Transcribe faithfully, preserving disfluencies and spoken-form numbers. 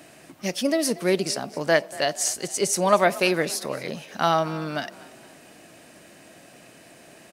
Yeah, Kingdom is a great example. That that's it's it's one of our favorite story. Um,